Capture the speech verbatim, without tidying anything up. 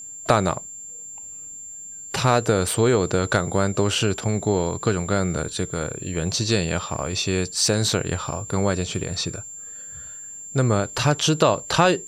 大脑，它的所有的感官都是通过各种各样的这个元器件也好，一些 sensor 也好，跟外界去联系的。那么他知道，他